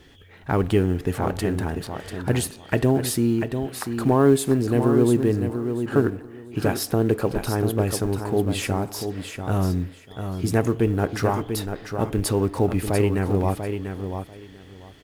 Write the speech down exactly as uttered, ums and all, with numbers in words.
I would give him if they fought ten times. I just, I don't see, I don't see. Kamaru Usman's never really been never really hurt. He got stunned a couple times by some of Colby's shots. Um, he's never been nut dropped up until the Colby fight. He never lost.